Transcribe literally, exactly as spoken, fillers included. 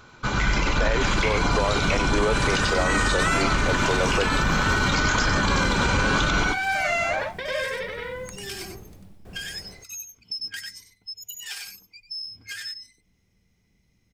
Paris was born and grew up in around St. and Columbus.